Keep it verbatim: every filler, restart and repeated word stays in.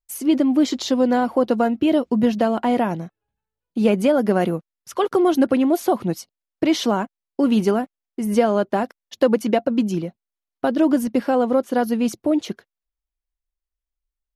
с видом вышедшего на охоту вампира убеждала Айрана. «Я дело говорю. Сколько можно по нему сохнуть? Пришла, увидела, сделала так, чтобы тебя победили». Подруга запихала в рот сразу весь пончик